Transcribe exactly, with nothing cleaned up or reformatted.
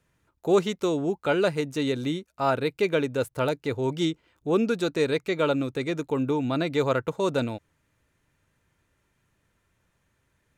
ಕೋಹಿತೋವು ಕಳ್ಳ ಹೆಜ್ಜೆಯಲ್ಲಿ ಆ ರೆಕ್ಕೆಗಳಿದ್ದ ಸ್ಥಳಕ್ಕೆ ಹೋಗಿ ಒಂದು ಜೊತೆ ರೆಕ್ಕೆಗಳನ್ನು ತೆಗೆದುಕೊಂಡು ಮನೆಗೆ ಹೊರಟು ಹೋದನು.